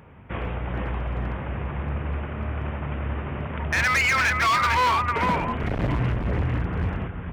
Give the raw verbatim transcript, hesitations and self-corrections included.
Enemy units on the move!